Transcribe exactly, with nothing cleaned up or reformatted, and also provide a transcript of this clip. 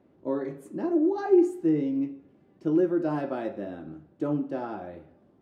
Or it's not a wise thing to live or die by them. Don't die.